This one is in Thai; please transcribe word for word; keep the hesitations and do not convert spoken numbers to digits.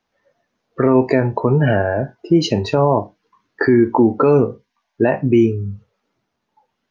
โปรแกรมค้นหาที่ฉันชอบคือกูเกิลและบิง